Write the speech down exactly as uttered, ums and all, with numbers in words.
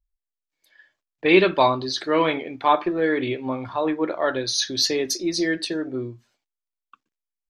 Beta Bond is growing in popularity among Hollywood artists who say it's easier to remove.